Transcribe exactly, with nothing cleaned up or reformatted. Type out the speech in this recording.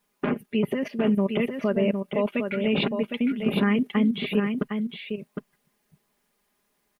These pieces were noted for their perfect relation between design and shape.